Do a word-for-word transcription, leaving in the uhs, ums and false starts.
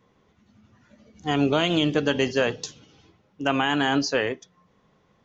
"I am going into the desert," the man answered.